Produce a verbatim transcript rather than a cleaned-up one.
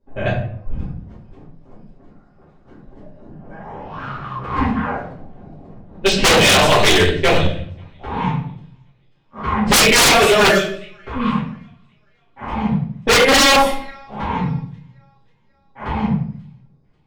Eh? Just kill me, I'll fuck you here. Kill me. Take it off, George! Take it off!